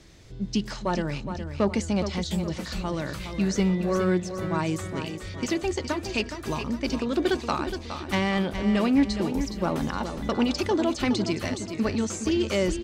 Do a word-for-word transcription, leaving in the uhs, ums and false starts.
Decluttering, Decluttering, focusing attention with color, using words wisely. These are things that don't take long. They take a little bit of thought and knowing your tools well enough. But when you take a little time to do this, what you'll see is